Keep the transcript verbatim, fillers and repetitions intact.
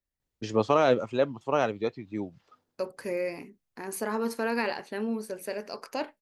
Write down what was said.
مش بتفرج على افلام، بتفرج على فيديوهات يوتيوب. اوكي. انا الصراحه بتفرج على افلام ومسلسلات اكتر.